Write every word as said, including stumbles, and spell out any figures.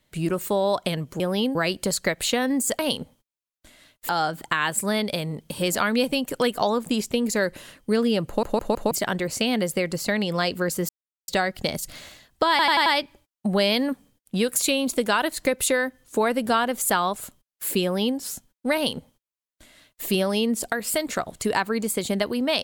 beautiful and brilliant, right descriptions of Aslan and his army. I think like all of these things are really important to understand as they're discerning light versus darkness. But when you exchange the God of Scripture for the God of self, feelings reign. Feelings are central to every decision that we make.